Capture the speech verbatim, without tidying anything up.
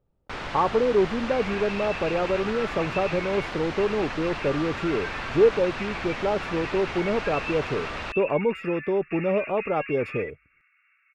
આપણે રોજિંદા જીવનમાં પર્યાવરણીય સંસાધનો સ્ત્રોતોનો ઉપયોગ કરીએ છીએ, જે પૈકી કેટલાક સ્ત્રોતો પુનઃપ્રાપ્ય છે તો અમુક સ્ત્રોતો પુનઃઅપ્રાપ્ય છે.